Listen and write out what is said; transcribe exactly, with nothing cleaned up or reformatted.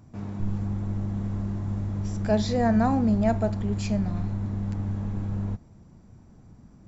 скажи она у меня подключена